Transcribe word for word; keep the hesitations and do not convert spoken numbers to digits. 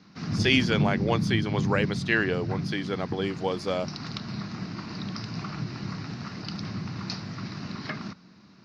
season. Like one season was Rey Mysterio. One season, I believe, was uh,